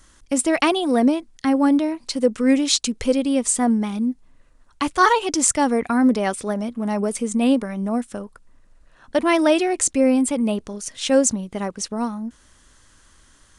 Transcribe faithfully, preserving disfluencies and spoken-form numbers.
Is there any limit, I wonder, to the brutish stupidity of some men? I thought I had discovered Armadale's limit when I was his neighbor in Norfolk, but my later experience at Naples shows me that I was wrong.